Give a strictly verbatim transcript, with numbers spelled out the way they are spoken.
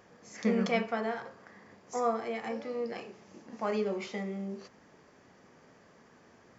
skincare product oh ya I do like body lotion